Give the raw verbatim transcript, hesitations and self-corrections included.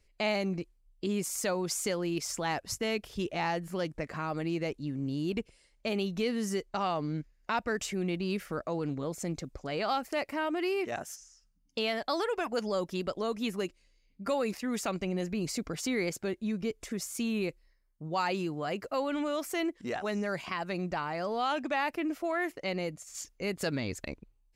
And he's so silly slapstick. He adds like the comedy that you need, and he gives um opportunity for Owen Wilson to play off that comedy. Yes. And a little bit with Loki, but Loki's like going through something and is being super serious, but you get to see why you like Owen Wilson yes. when they're having dialogue back and forth, and it's it's amazing.